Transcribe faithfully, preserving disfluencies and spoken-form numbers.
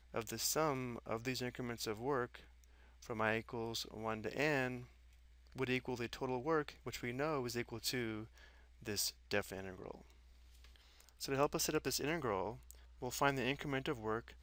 of the sum of these increments of work from I equals one to n would equal the total work, which we know is equal to this definite integral. So to help us set up this integral, we'll find the increment of work